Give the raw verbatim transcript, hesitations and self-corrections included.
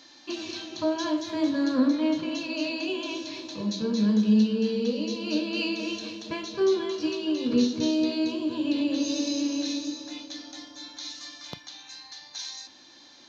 वासना में भी उपमगे पे तुम जीविते